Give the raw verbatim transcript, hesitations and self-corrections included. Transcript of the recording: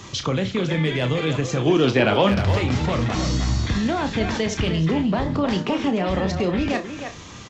Los colegios de mediadores de seguros de Aragón te informan. No aceptes que ningún banco ni caja de ahorros te obligue a